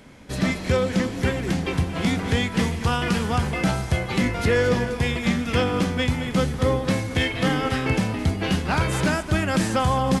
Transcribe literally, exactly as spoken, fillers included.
Because you're pretty, you think you're mighty white. You tell me you love me, but roll the big brown eye. I stopped when I saw